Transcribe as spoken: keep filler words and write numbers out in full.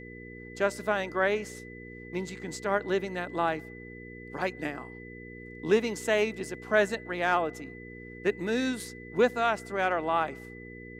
Justifying grace means you can start living that life right now. Living saved is a present reality that moves with us throughout our life.